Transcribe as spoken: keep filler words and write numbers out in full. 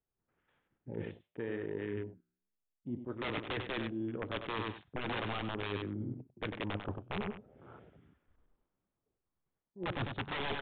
Este, y pues bueno, que es el, o sea, que es primo hermano del, del que mató. Eso se supone